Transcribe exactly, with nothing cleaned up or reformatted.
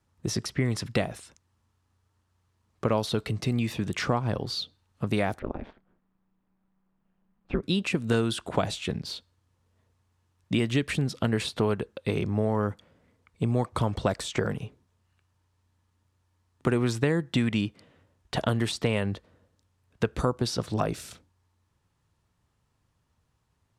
this experience of death, but also continue through the trials of the afterlife. Through each of those questions, the Egyptians understood a more, a more complex journey. But it was their duty to understand the purpose of life.